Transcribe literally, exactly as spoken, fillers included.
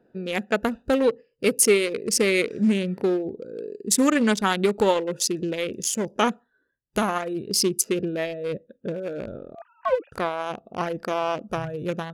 miekkatappelu, että se, se niinku, suurin osa on joko ollut silleen sota, tai sit silleen öö, aikaa, aikaa tai jotain